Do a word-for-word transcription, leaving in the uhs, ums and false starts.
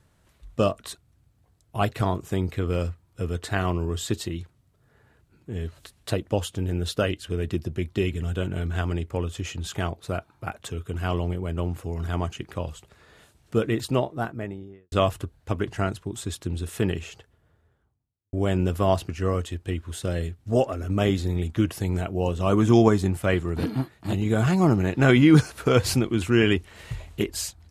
But I can't think of a of a town or a city. You know, take Boston in the States where they did the big dig, and I don't know how many politicians' scalps that, that took and how long it went on for and how much it cost. But it's not that many years after public transport systems are finished when the vast majority of people say, what an amazingly good thing that was. I was always in favour of it. And you go, hang on a minute. No, you were the person that was really... It's